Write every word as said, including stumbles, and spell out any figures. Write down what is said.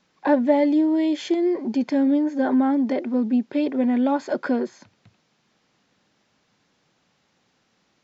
A valuation determines the amount that will be paid when a loss occurs